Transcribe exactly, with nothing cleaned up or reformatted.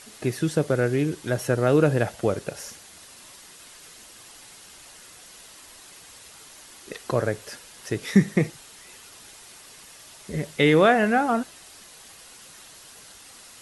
que se usa para abrir las cerraduras de las puertas. Correcto, sí. Y bueno, no,